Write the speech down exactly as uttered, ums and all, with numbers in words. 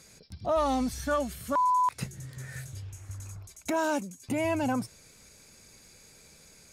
Oh, I'm so f***ed. God damn it, I'm